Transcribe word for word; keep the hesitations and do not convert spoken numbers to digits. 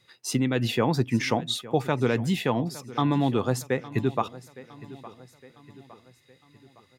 Cinéma Différence est une chance pour faire de la différence un moment de respect et de partage.